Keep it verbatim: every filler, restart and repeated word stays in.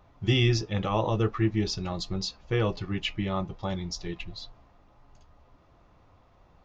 These, and all other previous announcements, failed to reach beyond the planning stages.